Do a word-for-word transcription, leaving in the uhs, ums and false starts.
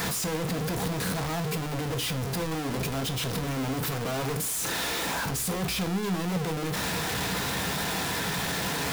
עצרת מתוך מחאה כנגד השלטון, וכיוון שהשלטון הימני כבר בארץ עשרות שנים, אין באמת